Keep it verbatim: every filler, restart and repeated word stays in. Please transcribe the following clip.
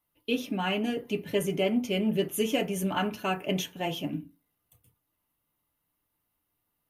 Ich meine, die Präsidentin wird sicher diesem Antrag entsprechen.